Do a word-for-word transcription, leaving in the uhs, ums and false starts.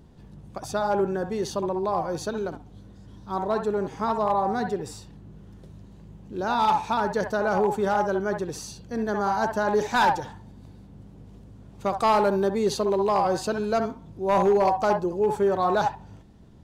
سألوا النبي صلى الله عليه وسلم عن رجل حضر مجلس لا حاجة له في هذا المجلس، إنما أتى لحاجة، فقال النبي صلى الله عليه وسلم: وهو قد غفر له.